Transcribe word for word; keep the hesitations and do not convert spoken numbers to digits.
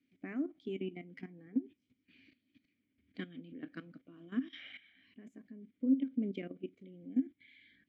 Tempel kiri dan kanan. Tangan di belakang kepala. Rasakan pundak menjauhi telinga.